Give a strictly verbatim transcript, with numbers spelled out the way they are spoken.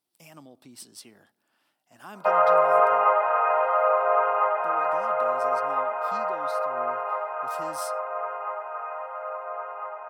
animal pieces here, and I'm going to do my part. But what God does is now he goes through with his